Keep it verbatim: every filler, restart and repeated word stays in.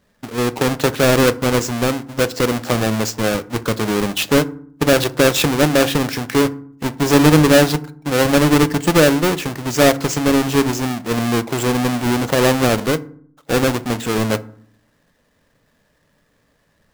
e, konu tekrarı yapma, en azından defterin tamamlamasına dikkat ediyorum işte. Birazcık daha şimdiden başlayalım çünkü ilk vizelerim birazcık normale göre kötü geldi. Çünkü vize haftasından önce bizim benim kuzenimin düğünü falan vardı. Ona gitmek zorunda